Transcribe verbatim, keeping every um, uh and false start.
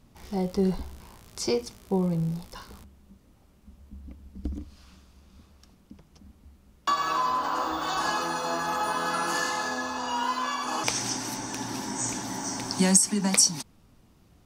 레드 치즈볼입니다. 연습을 마친